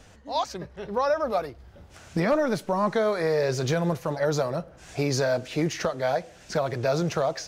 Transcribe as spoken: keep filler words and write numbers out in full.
Awesome. You brought everybody. The owner of this Bronco is a gentleman from Arizona. He's a huge truck guy. He's got like a dozen trucks.